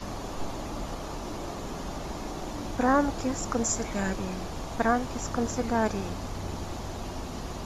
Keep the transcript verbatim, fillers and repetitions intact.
пранки с канцелярией пранки с канцелярией